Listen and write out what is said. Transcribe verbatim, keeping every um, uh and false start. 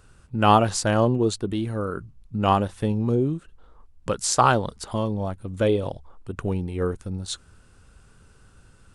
Not a sound was to be heard, not a thing moved, but silence hung like a veil between the earth and the sky.